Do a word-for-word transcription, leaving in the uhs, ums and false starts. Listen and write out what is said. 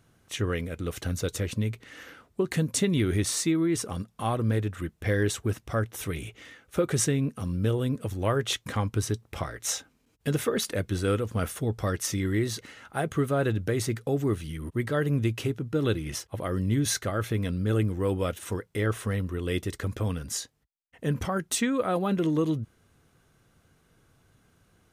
touring at Lufthansa Technik, will continue his series on automated repairs with part three, focusing on milling of large composite parts. In the first episode of my four-part series, I provided a basic overview regarding the capabilities of our new scarfing and milling robot for airframe-related components. In part two, I went a little